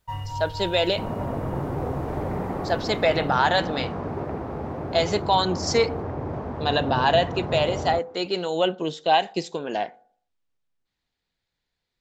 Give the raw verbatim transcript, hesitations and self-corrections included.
सबसे पहले सबसे पहले भारत में ऐसे कौन से मतलब भारत के पहले साहित्य के नोबेल पुरस्कार किसको मिला है?